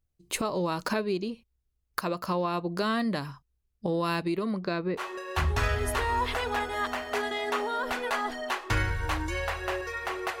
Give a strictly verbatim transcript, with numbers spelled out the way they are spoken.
Chwa owa kabiri, Kabaka wa Buganda, owa Biro Mugabe.